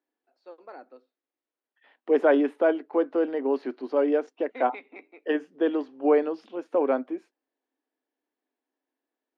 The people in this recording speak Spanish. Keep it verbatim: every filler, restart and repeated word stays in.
Son baratos. Pues ahí está el cuento del negocio. ¿Tú sabías que acá es de los buenos restaurantes?